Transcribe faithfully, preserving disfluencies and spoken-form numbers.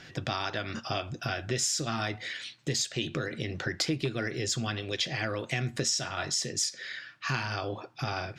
the bottom of uh, this slide. This paper in particular is one in which Arrow emphasizes how uh,